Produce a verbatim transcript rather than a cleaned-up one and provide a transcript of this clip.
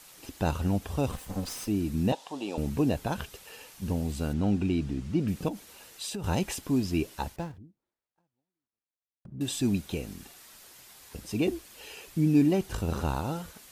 par l'empereur français Napoléon Bonaparte dans un anglais de débutant sera exposé à Paris de ce week-end. Once again, une lettre rare